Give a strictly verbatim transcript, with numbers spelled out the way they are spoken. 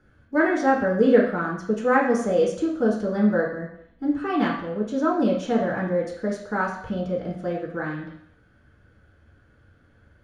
Runners-up are Liederkranz, which rivals say is too close to Limburger, and Pineapple, which is only a cheddar under its crisscross, painted, and flavored rind.